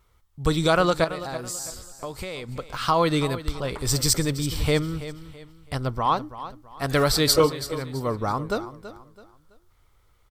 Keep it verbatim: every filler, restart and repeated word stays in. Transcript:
But you gotta look at it as, okay, but how are they gonna play? Is it just gonna be him and LeBron, and the rest of the team is gonna move around them?